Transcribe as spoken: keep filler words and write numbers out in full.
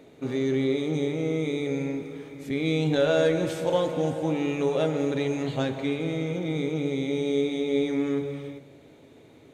فيها يفرق كل أمر حكيم